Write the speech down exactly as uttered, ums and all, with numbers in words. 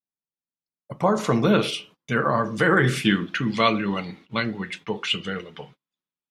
Apart from this, there are very few Tuvaluan language books available.